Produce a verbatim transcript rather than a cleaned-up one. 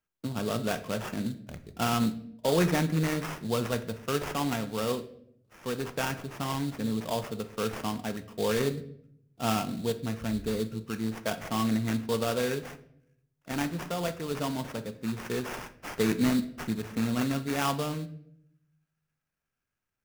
Oh, I love that question. Thank you. Um, Always Emptiness was like the first song I wrote for this batch of songs, and it was also the first song I recorded um, with my friend Gabe, who produced that song, and a handful of others. And I just felt like it was almost like a thesis statement to the feeling of the album.